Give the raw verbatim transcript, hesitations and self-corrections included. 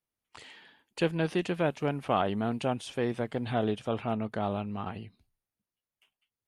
Defnyddid y fedwen fai mewn dansfeydd a gynhelid fel rhan o Galan Mai.